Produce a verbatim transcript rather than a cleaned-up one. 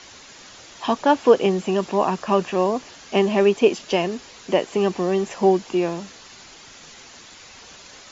Hawker food in Singapore are cultural and heritage gem that Singaporeans hold dear